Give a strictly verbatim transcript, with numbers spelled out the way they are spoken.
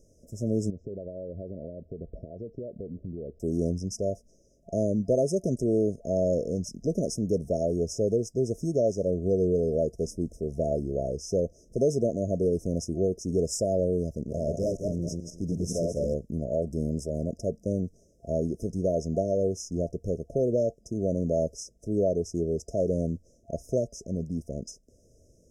For some reason, the State of Iowa hasn't allowed for deposits yet, but you can do like three games and stuff. Um, but I was looking through uh, and looking at some good value. So there's there's a few guys that I really, really like this week for value-wise. So for those who don't know how daily fantasy works, you get a salary. I think uh, DraftKings, you do this with uh, you know, all games lineup type thing. Uh, you get fifty thousand dollars. You have to pick a quarterback, two running backs, three wide receivers, tight end, a flex, and a defense.